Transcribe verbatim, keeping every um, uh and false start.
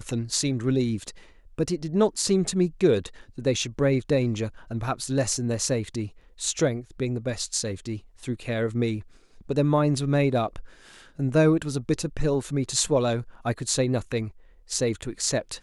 Jonathan seemed relieved, but it did not seem to me good that they should brave danger and perhaps lessen their safety, strength being the best safety, through care of me. But their minds were made up, and though it was a bitter pill for me to swallow, I could say nothing, save to accept